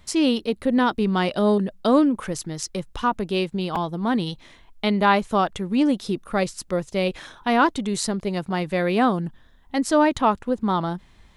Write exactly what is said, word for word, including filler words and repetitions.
See, it could not be my own, own Christmas if Papa gave me all the money, and I thought to really keep Christ's birthday, I ought to do something of my very own, and so I talked with Mamma.